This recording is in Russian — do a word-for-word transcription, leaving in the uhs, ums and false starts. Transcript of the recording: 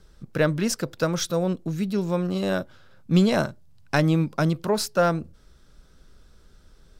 прям близко, потому что он увидел во мне меня, а не, а не просто